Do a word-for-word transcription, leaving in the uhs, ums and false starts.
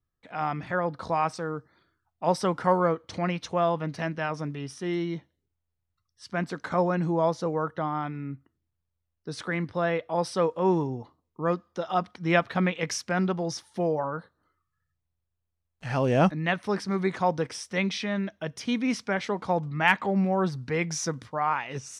um, Harold Klosser, also co-wrote twenty twelve and ten thousand B C. Spencer Cohen, who also worked on the screenplay, also oh wrote the up the upcoming Expendables four. Hell yeah. A Netflix movie called Extinction, a T V special called Macklemore's Big Surprise.